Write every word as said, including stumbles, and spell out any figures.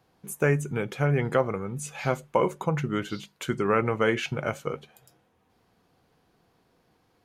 States and Italian governments have both contributed to the renovation effort.